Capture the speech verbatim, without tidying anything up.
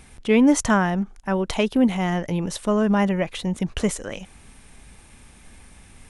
During this time, I will take you in hand and you must follow my directions implicitly.